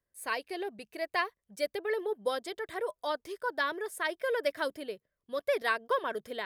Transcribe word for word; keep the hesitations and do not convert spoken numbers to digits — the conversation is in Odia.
ସାଇକେଲ ବିକ୍ରେତା ଯେତେବେଳେ ମୋ ବଜେଟଠାରୁ ଅଧିକ ଦାମ୍‌ର ସାଇକେଲ ଦେଖାଉଥିଲେ, ମୋତେ ରାଗ ମାଡ଼ୁଥିଲା।